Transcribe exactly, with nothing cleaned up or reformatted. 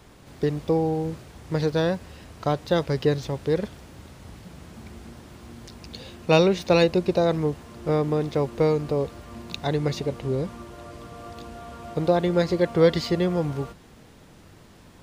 pintu, maksud saya kaca bagian sopir. Lalu setelah itu kita akan e, mencoba untuk animasi kedua. Untuk animasi kedua di sini membuka